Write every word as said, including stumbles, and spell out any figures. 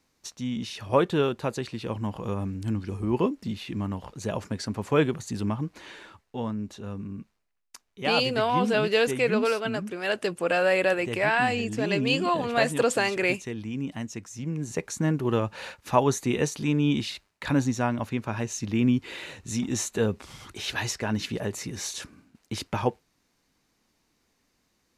die ich heute tatsächlich auch noch ähm, hin und wieder höre, die ich immer noch sehr aufmerksam verfolge, was die so machen. Und ähm, ja, Sí, no, o sea, yo es que luego, luego en la primera temporada era de que, ay, su enemigo, un maestro sangre. Ich weiß nicht, ob sie sich Leni eins sechs sieben sechs nennt oder V S D S Leni. Ich kann es nicht sagen, auf jeden Fall heißt sie Leni. Sie ist, äh, ich weiß gar nicht, wie alt sie ist. Ich behaupte